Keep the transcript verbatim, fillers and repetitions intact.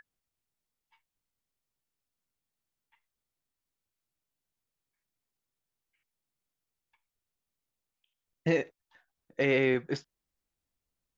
Eh, eh, es-